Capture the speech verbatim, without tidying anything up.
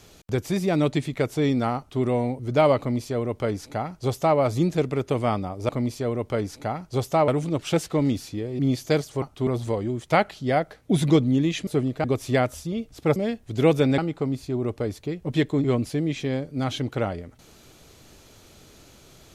Decyzja notyfikacyjna, którą wydała Komisja Europejska, została zinterpretowana za Komisja Europejska, została równo przez Komisję i Ministerstwo Rozwoju, tak jak uzgodniliśmy z pracownikami negocjacji z pracami w drodze negocjacji Komisji Europejskiej opiekującymi się naszym krajem.